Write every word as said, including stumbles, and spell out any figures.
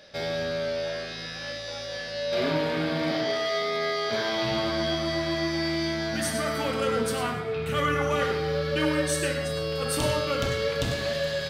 This record level time, carried away, new instinct, atonement.